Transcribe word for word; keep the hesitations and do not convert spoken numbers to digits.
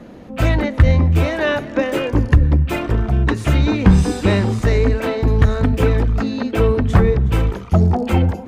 Anything can happen. You see, men sailing on their ego trip.